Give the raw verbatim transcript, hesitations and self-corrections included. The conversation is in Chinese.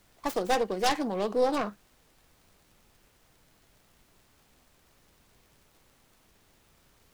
他所在的国家是摩洛哥吗？